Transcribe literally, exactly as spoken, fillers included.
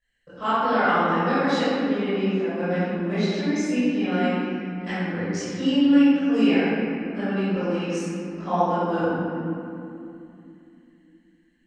the popular online membership community for women who wish to receive healing, and routinely clear limiting beliefs called the Moon.